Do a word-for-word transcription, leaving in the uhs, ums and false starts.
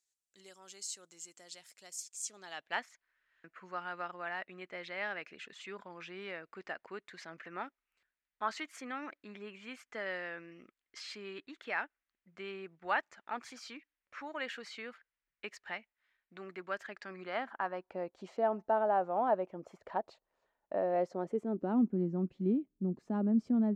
les ranger sur des étagères classiques si on a la place. Pouvoir avoir voilà, une étagère avec les chaussures rangées euh, côte à côte tout simplement. Ensuite, sinon, il existe euh, chez Ikea des boîtes en tissu pour les chaussures exprès. Donc des boîtes rectangulaires avec, euh, qui ferment par l'avant avec un petit scratch. Euh, elles sont assez sympas, on peut les empiler. Donc ça, même si on a